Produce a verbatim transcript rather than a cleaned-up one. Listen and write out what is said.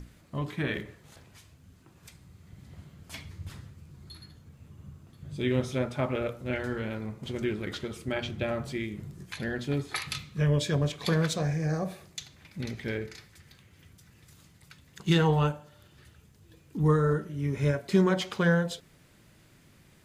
Okay. So you're going to sit on top of that there, and what you're going to do is like just going to smash it down, see clearances. Yeah, I want to see how much clearance I have. Okay. You know what? Where you have too much clearance,